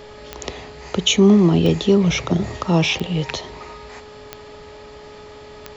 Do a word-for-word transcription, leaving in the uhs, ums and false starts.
почему моя девушка кашляет?